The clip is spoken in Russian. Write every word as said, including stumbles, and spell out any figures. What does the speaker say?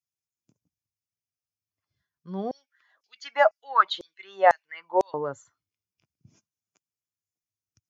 Ну, у тебя очень приятный голос.